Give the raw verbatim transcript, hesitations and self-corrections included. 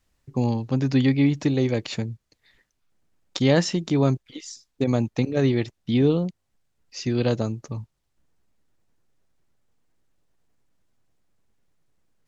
Como ponte tú yo que he visto en live action. ¿Qué hace que One Piece se mantenga divertido si dura tanto?